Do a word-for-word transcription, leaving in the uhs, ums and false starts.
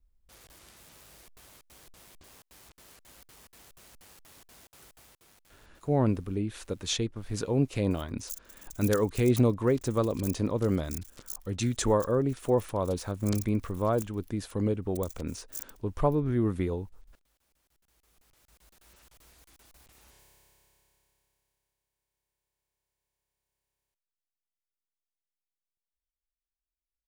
Scorned the belief that the shape of his own canines and their occasional great development in other men are due to our early forefathers having been provided with these formidable weapons will probably reveal